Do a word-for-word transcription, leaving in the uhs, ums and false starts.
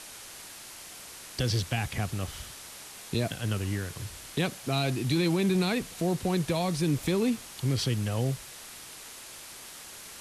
does his back have enough? Yeah, another year in him. Yep. Uh, do they win tonight? Four point dogs in Philly. I'm gonna say no.